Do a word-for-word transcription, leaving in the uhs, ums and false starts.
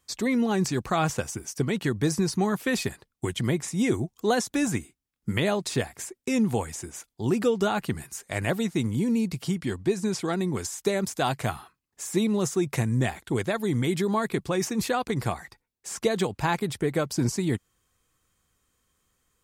streamlines your processes to make your business more efficient, which makes you less busy. Mail checks, invoices, legal documents, and everything you need to keep your business running with Stamps dot com. Seamlessly connect with every major marketplace and shopping cart. Schedule package pickups and see your